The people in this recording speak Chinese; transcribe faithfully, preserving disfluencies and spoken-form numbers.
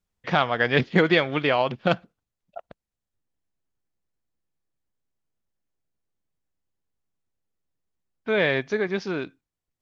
看吧，感觉有点无聊的。对，这个就是